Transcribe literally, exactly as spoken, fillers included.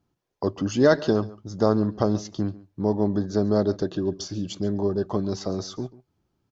Otóż jakie, zdaniem pańskim, mogą być zamiary takiego psychicznego rekonesansu?